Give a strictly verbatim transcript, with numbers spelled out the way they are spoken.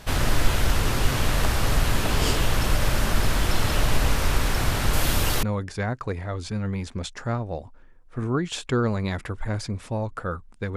Know exactly how his enemies must travel, for to reach Stirling after passing Falkirk they would